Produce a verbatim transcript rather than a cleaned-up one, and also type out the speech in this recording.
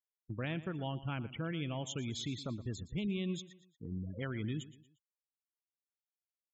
Branford, longtime attorney, and also you see some of his opinions in area news.